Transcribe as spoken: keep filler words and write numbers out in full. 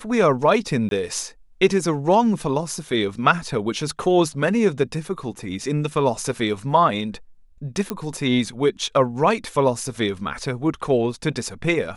If we are right in this, it is a wrong philosophy of matter which has caused many of the difficulties in the philosophy of mind, difficulties which a right philosophy of matter would cause to disappear.